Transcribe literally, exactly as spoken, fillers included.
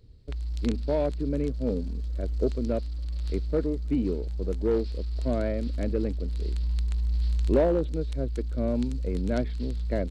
in far too many homes has opened up a fertile field for the growth of crime and delinquency. Lawlessness has become a national scandal.